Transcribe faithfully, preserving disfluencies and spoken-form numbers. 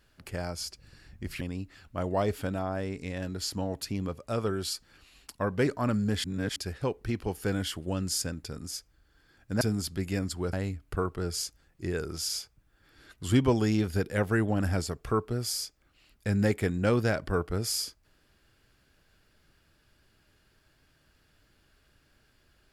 podcast. If you're any, my wife and I and a small team of others are on a mission to help people finish one sentence. And that sentence begins with, my purpose is. Because we believe that everyone has a purpose and they can know that purpose